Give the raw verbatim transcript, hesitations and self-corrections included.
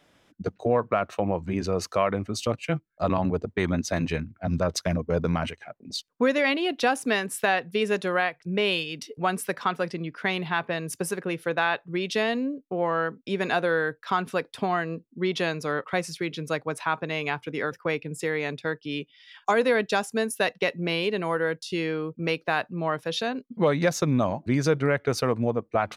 the core platform of Visa's card infrastructure, along with the payments engine. And that's kind of where the magic happens. Were there any adjustments that Visa Direct made once the conflict in Ukraine happened, specifically for that region, or even other conflict-torn regions or crisis regions like what's happening after the earthquake in Syria and Turkey? Are there adjustments that get made in order to make that more efficient? Well, yes and no. Visa Direct is sort of more the platform